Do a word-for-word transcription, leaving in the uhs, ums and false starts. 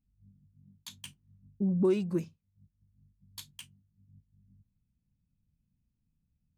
ụgbọ igwe